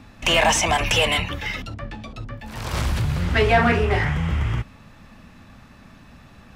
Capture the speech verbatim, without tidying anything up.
Tierra se mantienen. Me llamo Elina.